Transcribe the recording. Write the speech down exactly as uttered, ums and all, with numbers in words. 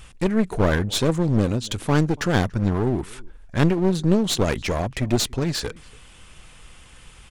It required several minutes to find the trap in the roof, and it was no slight job to displace it.